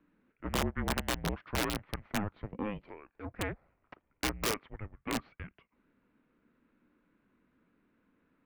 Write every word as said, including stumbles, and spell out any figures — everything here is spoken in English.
and it would be one of my most triumphant farts of all time. Okay. And that's when I would dose it.